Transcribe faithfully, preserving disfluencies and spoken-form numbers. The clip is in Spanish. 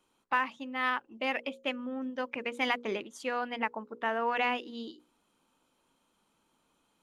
página, ver este mundo que ves en la televisión, en la computadora y